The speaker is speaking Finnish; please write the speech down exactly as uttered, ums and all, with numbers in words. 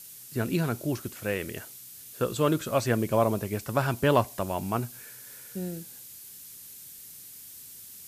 Siinä on ihana kuusikymmentä freimiä. Se, se on yksi asia, mikä varmaan tekee sitä vähän pelattavamman. Mm.